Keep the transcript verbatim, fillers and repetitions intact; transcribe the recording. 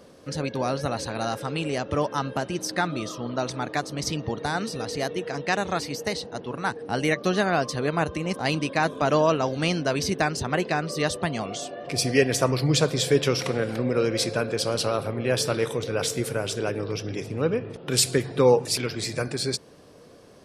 habituals de la Sagrada Família, però amb petits canvis. Un dels mercats més importants, l'asiàtic, encara resisteix a tornar. El director general Xavier Martínez ha indicat, però, l'augment de visitants americans i espanyols. Que si bien estamos muy satisfechos con el número de visitantes a la Sagrada Familia, está lejos de las cifras del año dos mil diecinueve. Respecto a si los visitantes